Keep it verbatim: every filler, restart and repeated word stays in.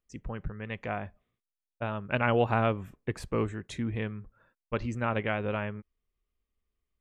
point per minute guy. Um, and I will have exposure to him, but he's not a guy that I'm